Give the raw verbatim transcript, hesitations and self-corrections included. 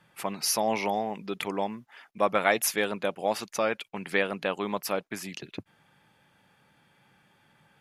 von Saint-Jean-de-Tholome war bereits während der Bronzezeit und während der Römerzeit besiedelt.